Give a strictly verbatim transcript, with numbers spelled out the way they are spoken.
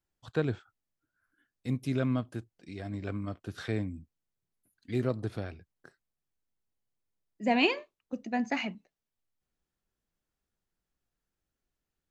مختلفة. انت لما بتت يعني لما بتتخاني، ايه رد فعلك؟ زمان كنت بنسحب.